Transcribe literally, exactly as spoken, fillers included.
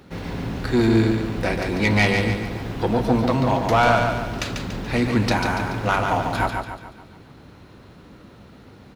คือแต่ถึงยังไงผมก็คงต้องบอกว่าให้คุณจ๋าลาออกครับ